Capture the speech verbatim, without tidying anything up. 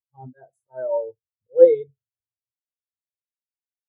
combat style blade.